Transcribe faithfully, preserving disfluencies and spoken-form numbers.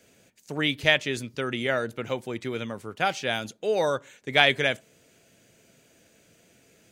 three catches and thirty yards, but hopefully two of them are for touchdowns, or the guy who could have